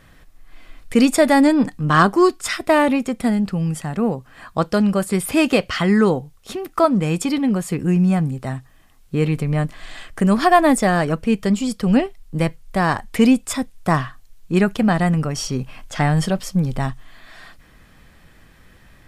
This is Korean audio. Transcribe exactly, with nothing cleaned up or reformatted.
들이차다는 마구 차다를 뜻하는 동사로 어떤 것을 세게 발로 힘껏 내지르는 것을 의미합니다. 예를 들면 그는 화가 나자 옆에 있던 휴지통을 냅다 들이찼다 이렇게 말하는 것이 자연스럽습니다.